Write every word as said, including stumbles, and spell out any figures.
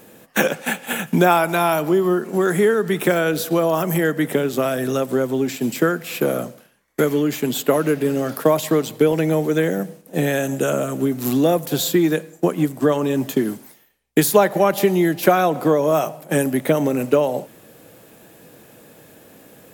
No, no, we were, we're here because, well, I'm here because I love Revolution Church. Uh, Revolution started in our Crossroads building over there, and uh, we've loved to see that what you've grown into. It's like watching your child grow up and become an adult.